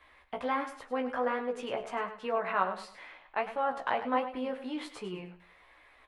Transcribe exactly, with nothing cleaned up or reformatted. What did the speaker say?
At last, when calamity attacked your house, I thought I might be of use to you.